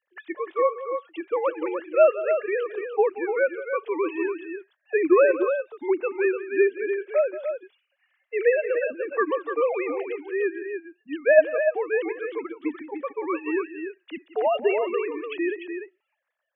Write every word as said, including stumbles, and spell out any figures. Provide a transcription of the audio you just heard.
psicotrópicos que são administrados em crianças por diversas patologias, sendo elas muitas vezes desnecessárias. E mesmo essa informação e muitas vezes diversas polêmicas sobre psicopatologias que podem ou não existir,